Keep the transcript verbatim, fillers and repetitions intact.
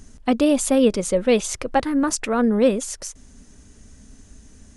I dare say it is a risk, but I must run risks.